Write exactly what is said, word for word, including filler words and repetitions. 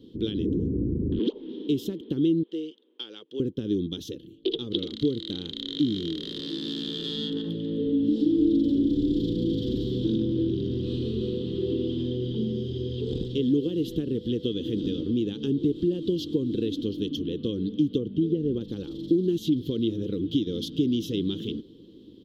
planeta. Exactamente a la puerta de un baserri. Abro la puerta y... El lugar está repleto de gente dormida ante platos con restos de chuletón y tortilla de bacalao. Una sinfonía de ronquidos que ni se imagina.